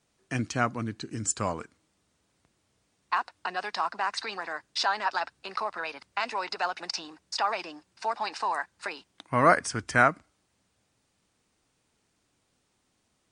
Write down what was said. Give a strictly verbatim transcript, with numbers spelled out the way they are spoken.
and tap on it to install it. App, another TalkBack screen reader, Shine App Lab, Incorporated, Android development team, star rating, four point four, free. All right, so tap.